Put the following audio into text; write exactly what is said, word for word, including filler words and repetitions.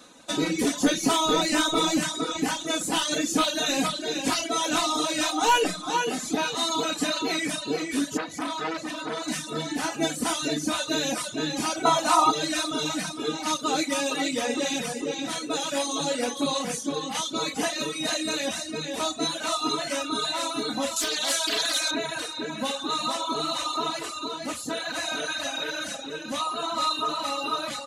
چشای من در سر شده کربلای من عشق عاشقی چشای من در سر شده کربلای من آقا گریه من برای تو آقا گریه تو برای من حسین وای حسین وای